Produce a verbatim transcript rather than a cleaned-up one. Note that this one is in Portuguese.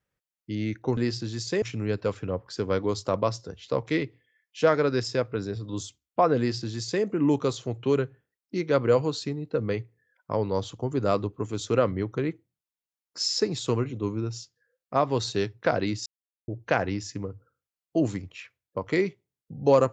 E com listas de sempre, continue até o final, porque você vai gostar bastante, tá ok? Já agradecer a presença dos panelistas de sempre, Lucas Fontoura e Gabriel Rossini, e também ao nosso convidado, o professor Amilcar, e sem sombra de dúvidas, a você, caríssimo, caríssima ouvinte, ok? Bora